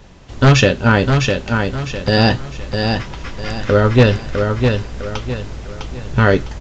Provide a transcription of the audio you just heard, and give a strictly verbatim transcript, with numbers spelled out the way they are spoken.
Oh shit, alright, oh shit, alright, oh shit. Uh, uh, uh, we're all good, we're all good, we're all good, we're all good. Alright.